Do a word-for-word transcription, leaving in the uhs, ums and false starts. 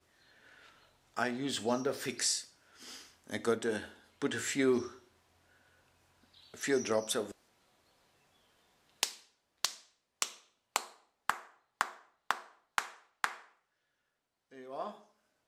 I use Wonderfix. I got to put a few a few drops of there you are.